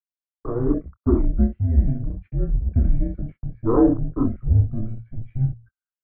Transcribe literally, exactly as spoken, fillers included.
Para isso, a gente tem que inteligência artificial muito ajuda nesse sentido.